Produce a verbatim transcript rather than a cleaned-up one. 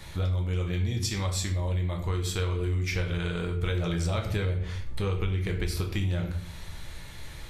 Dan umirovljenicima, svima onima koji su evo do jučer predali zahtjeve, to je otprilike petstotinjak